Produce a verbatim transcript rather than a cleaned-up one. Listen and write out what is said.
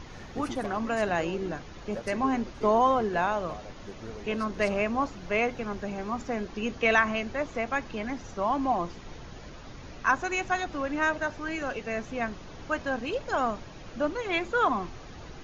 escuche el nombre de la isla, que estemos en todos lados, que nos dejemos ver, que nos dejemos sentir, que la gente sepa quiénes somos. Hace diez años tú venías a Estados Unidos y te decían, Puerto Rico, ¿dónde es eso?